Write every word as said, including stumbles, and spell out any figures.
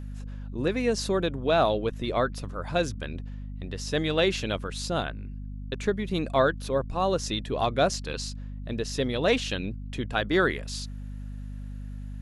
Livia sorted well with the arts of her husband and dissimulation of her son, attributing arts or policy to Augustus and dissimulation to Tiberius.